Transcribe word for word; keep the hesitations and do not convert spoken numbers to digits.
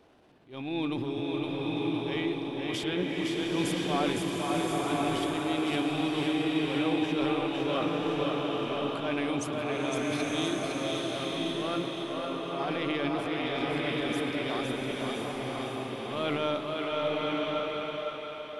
يمونه أي مسلم ينفق عليه المسلمين يمونه ولو شهر رمضان لو كان ينفق على المسلمين رمضان عليه أن يخرج الفدية عنه. قال